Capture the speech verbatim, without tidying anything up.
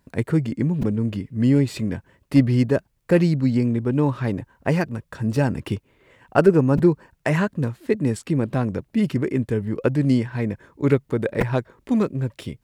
ꯑꯩꯈꯣꯏꯒꯤ ꯏꯃꯨꯡ ꯃꯅꯨꯡꯒꯤ ꯃꯤꯑꯣꯏꯁꯤꯡꯅ ꯇꯤ ꯚꯤ ꯗ ꯀꯔꯤꯕꯨ ꯌꯦꯡꯂꯤꯕꯅꯣ ꯍꯥꯏꯅ ꯑꯩꯍꯥꯛꯅ ꯈꯟꯖꯥꯟꯅꯈꯤ ꯑꯗꯨꯒ ꯃꯗꯨ ꯑꯩꯍꯥꯛꯅ ꯐꯤꯠꯅꯦꯁꯀꯤ ꯃꯇꯥꯡꯗ ꯄꯤꯈꯤꯕ ꯏꯟꯇꯔꯚ꯭ꯌꯨ ꯑꯗꯨꯅꯤ ꯍꯥꯏꯅ ꯎꯔꯛꯄꯗ ꯑꯩꯍꯥꯛ ꯄꯨꯡꯉꯛ-ꯉꯛꯈꯤ ꯫